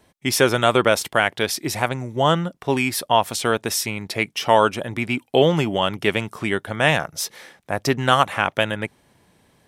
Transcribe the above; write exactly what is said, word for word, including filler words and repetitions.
He says another best practice is having one police officer at the scene take charge and be the only one giving clear commands. That did not happen in the